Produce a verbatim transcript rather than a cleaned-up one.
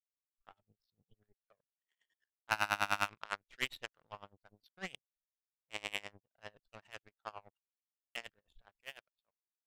Robinson Enrico, um, on three separate lines on the screen. And uh, it's going to have me call address.java. So